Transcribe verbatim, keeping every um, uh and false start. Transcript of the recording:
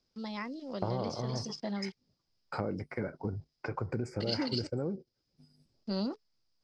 ما يعني ولا اه لسه اه لسه ثانوي؟ هقول لك، لا كنت كنت لسه رايح اولى ثانوي. هم؟